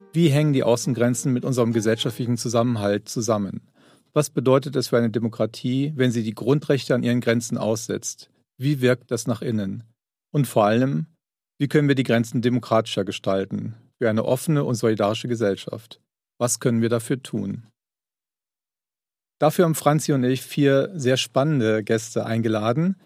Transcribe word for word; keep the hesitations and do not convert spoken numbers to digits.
Wie hängen die Außengrenzen mit unserem gesellschaftlichen Zusammenhalt zusammen? Was bedeutet es für eine Demokratie, wenn sie die Grundrechte an ihren Grenzen aussetzt? Wie wirkt das nach innen? Und vor allem, wie können wir die Grenzen demokratischer gestalten, für eine offene und solidarische Gesellschaft? Was können wir dafür tun? Dafür haben Franzi und ich vier sehr spannende Gäste eingeladen,